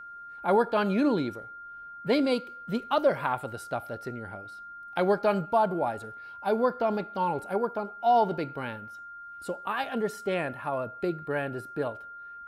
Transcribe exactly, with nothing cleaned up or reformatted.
I worked on Unilever. They make the other half of the stuff that's in your house. I worked on Budweiser. I worked on McDonald's. I worked on all the big brands. So I understand how a big brand is built.